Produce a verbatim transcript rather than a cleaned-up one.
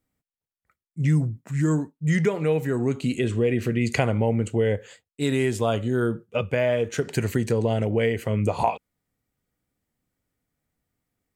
you you're you don't know if your rookie is ready for these kind of moments where it is like you're a bad trip to the free throw line away from the Hawks.